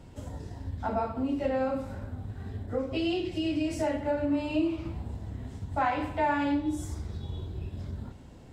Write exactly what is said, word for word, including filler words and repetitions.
अब अपनी तरफ रोटेट कीजिए सर्कल में फाइव टाइम्स।